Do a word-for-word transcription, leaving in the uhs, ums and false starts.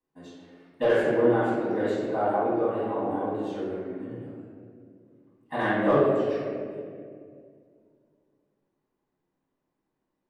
That if it were not for the grace of God, I would go to hell and I would deserve every minute of it. And I know that's true.